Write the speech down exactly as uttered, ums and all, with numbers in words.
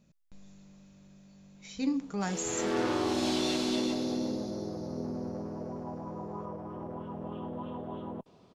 фильм классик